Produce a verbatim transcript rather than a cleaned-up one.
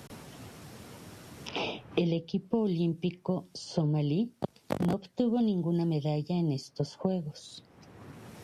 El equipo olímpico somalí no obtuvo ninguna medalla en estos Juegos.